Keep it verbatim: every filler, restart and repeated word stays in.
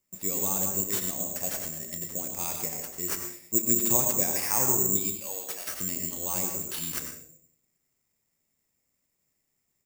through a lot of books in the Old Testament in the Point Podcast is we, we've talked about how to read the Old Testament in the light of Jesus.